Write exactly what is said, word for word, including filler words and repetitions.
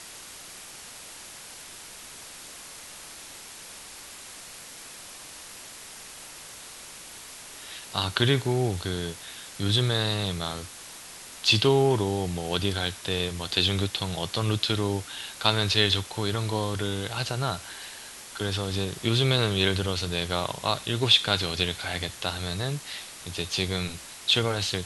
아 그리고 그 요즘에 막 지도로 뭐 어디 갈 때 뭐 대중교통 어떤 루트로 가면 제일 좋고 이런 거를 하잖아. 그래서 이제 요즘에는 예를 들어서 내가 '아 일곱 시까지 어디를 가야겠다.' 하면은 이제 지금 출발했을